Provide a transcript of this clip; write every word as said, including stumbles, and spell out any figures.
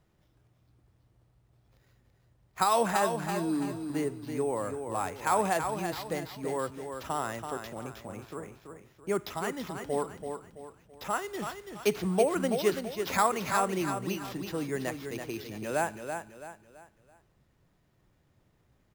How have you lived your life? How have you spent your time for twenty twenty-three? You know, time is important. Time is, it's more than just counting how many weeks until your next vacation. You know that?